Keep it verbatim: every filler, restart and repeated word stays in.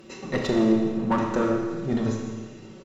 actually monitor university